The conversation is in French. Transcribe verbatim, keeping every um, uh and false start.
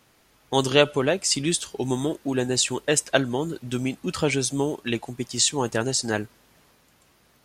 Andrea Pollack s'illustre au moment où la nation est-allemande domine outrageusement les compétitions internationales.